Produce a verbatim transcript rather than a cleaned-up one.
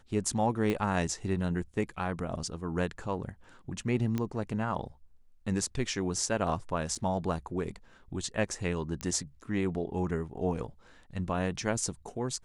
He had small gray eyes hidden under thick eyebrows of a red color, which made him look like an owl. And this picture was set off by a small black wig, which exhaled a disagreeable odor of oil, and by a dress of coarse